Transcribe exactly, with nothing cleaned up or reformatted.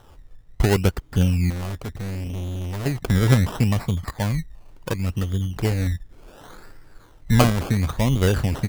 פרודקט מרקטינג לייב, כנראה שהם עושים משהו נכון, עוד מעט נבין מה הם עושים נכון ואיך הם עושים